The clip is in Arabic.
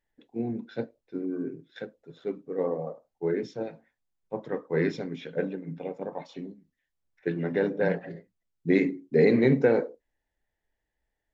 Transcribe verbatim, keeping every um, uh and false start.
تكون خدت خدت خبرة كويسة، فترة كويسة مش أقل من ثلاث أربع سنين في المجال ده. ليه؟ لأن أنت